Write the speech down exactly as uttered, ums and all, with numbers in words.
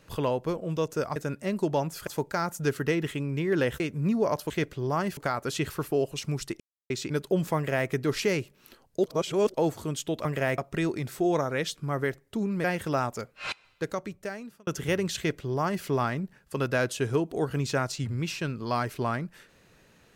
gelopen omdat uh, met een enkelband advocaat de verdediging neerlegde. Nieuwe advocaat live advocaten zich vervolgens moesten inlezen in het omvangrijke dossier. Ott was overigens tot aanreik april in voorarrest, maar werd toen vrijgelaten. De kapitein van het reddingsschip Lifeline van de Duitse hulporganisatie Mission Lifeline